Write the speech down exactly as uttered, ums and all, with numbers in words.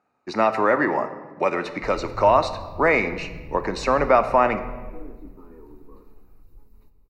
is not for everyone, whether it's because of cost, range, or concern about finding